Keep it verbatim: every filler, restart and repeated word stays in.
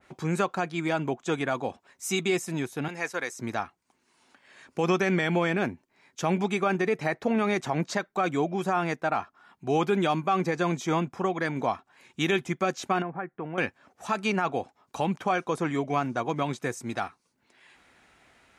분석하기 위한 목적이라고 씨비에스 뉴스는 해설했습니다. 보도된 메모에는 정부기관들이 대통령의 정책과 요구사항에 따라 모든 연방재정 지원 프로그램과 이를 뒷받침하는 활동을 확인하고 검토할 것을 요구한다고 명시됐습니다.